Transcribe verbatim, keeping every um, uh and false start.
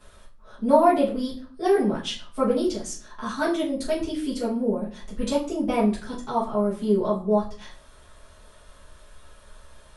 Nor did we learn much, for beneath us, a hundred and twenty feet or more, the projecting bend cut off our view of what